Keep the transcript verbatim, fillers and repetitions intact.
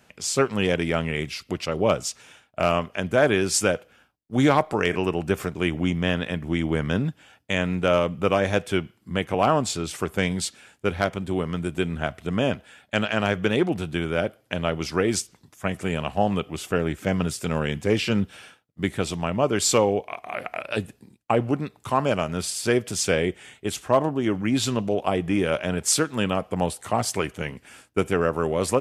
certainly at a young age, which I was. Um, and that is that we operate a little differently, we men and we women, and uh, that I had to make allowances for things that happened to women that didn't happen to men. And and I've been able to do that, and I was raised, frankly, in a home that was fairly feminist in orientation because of my mother. So I, I, I wouldn't comment on this, save to say it's probably a reasonable idea, and it's certainly not the most costly thing that there ever was.